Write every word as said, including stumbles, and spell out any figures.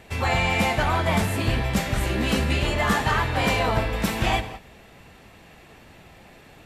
Puedo decir, si mi vida